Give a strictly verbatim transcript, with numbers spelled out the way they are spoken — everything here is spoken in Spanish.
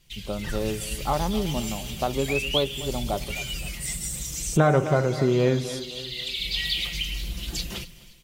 Entonces, ahora mismo no, tal vez después quisiera un gato. Claro, claro, sí, es